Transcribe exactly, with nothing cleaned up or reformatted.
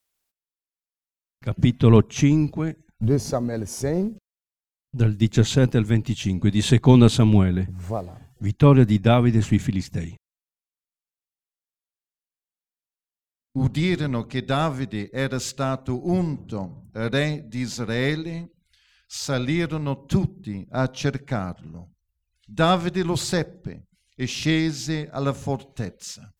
capitolo cinque, deux Samuel cinq, dal diciassette al venticinque di Seconda Samuele. Voilà. Vittoria di Davide sui Filistei. Udirono che Davide era stato unto re di Israele, salirono tutti a cercarlo. Davide lo seppe e scese alla fortezza.